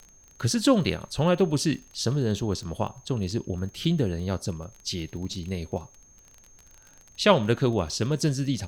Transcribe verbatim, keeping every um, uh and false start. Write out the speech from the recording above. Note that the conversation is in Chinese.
可是重点啊，从来都不是什么人说了什么话，重点是我们听的人要怎么解读及内化。像我们的客户啊，什么政治立场